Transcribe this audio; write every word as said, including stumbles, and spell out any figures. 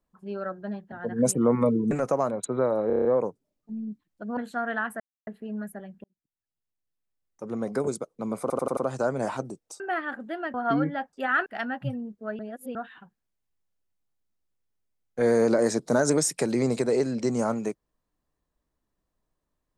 ايوه ربنا يفتح على الناس خير. اللي هم هنا طبعا يا استاذه يارا. مم. طب هو شهر العسل فين مثلا كده؟ طب لما يتجوز بقى، لما الفرح يتعمل هيحدد. ما هخدمك وهقول لك يا عم اماكن كويسه يروحها. آه لا يا ست، انا عايزك بس تكلميني كده، ايه الدنيا عندك؟